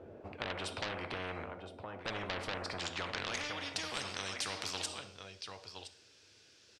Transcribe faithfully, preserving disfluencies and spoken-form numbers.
and I'm just playing a game, and I'm just playing. Many of my friends can just jump in, like, hey, what are you doing? And they throw up his little, and they throw up his little.